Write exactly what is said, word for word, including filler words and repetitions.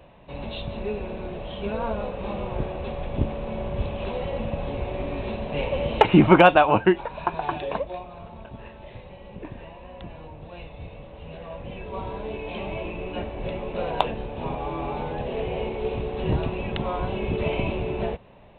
You forgot that word.